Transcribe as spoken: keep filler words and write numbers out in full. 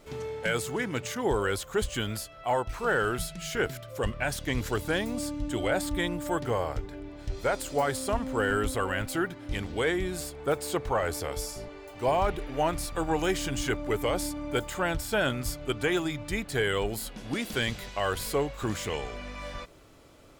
As we mature as Christians, our prayers shift from asking for things to asking for God. That's why some prayers are answered in ways that surprise us. God wants a relationship with us that transcends the daily details we think are so crucial.